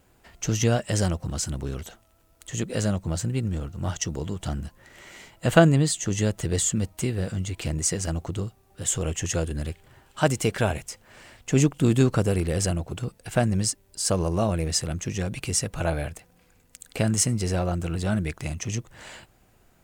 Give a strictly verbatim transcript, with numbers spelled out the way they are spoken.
Çocuğa ezan okumasını buyurdu. Çocuk ezan okumasını bilmiyordu. Mahcup oldu, utandı. Efendimiz çocuğa tebessüm etti ve önce kendisi ezan okudu ve sonra çocuğa dönerek hadi tekrar et. Çocuk duyduğu kadarıyla ezan okudu. Efendimiz sallallahu aleyhi ve sellem çocuğa bir kese para verdi. Kendisinin cezalandırılacağını bekleyen çocuk